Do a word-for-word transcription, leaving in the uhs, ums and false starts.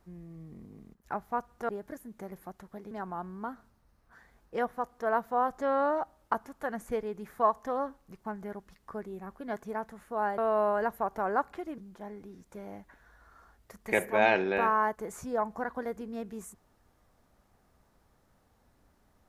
Mm, ho fatto, hai presente le foto quelle di mia mamma? E ho fatto la foto a tutta una serie di foto di quando ero piccolina. Quindi ho tirato fuori oh, la foto all'occhio di ingiallite, tutte Che belle. stampate. Sì, ho ancora quelle dei miei bisnonni.